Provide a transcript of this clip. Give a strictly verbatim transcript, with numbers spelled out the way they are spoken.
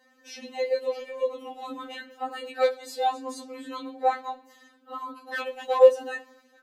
Меня готовы его в любой момент, она никак не связана с сопряженным браком, но он не может мне давать задать.